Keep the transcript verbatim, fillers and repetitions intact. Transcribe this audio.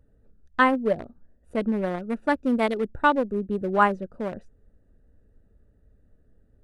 "I will," said Marilla, reflecting that it would probably be the wiser course.